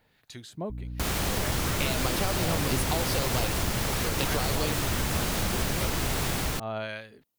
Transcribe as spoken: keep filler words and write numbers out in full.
to smoking. And my childhood home is also like the driveway. Uh,